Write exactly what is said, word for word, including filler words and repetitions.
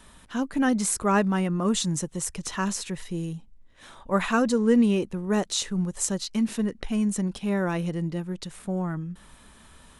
How can I describe my emotions at this catastrophe, or how delineate the wretch whom with such infinite pains and care I had endeavored to form?